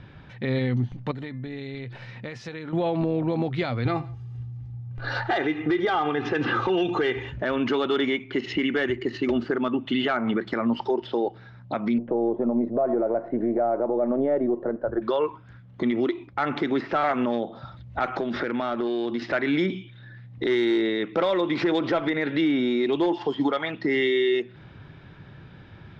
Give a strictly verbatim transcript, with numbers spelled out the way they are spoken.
eh, potrebbe essere l'uomo, l'uomo chiave, no? Eh, vediamo, nel senso, comunque è un giocatore che, che si ripete e che si conferma tutti gli anni, perché l'anno scorso ha vinto, se non mi sbaglio, la classifica capocannonieri con trentatré gol, quindi pure anche quest'anno ha confermato di stare lì. Eh, però lo dicevo già venerdì, Rodolfo sicuramente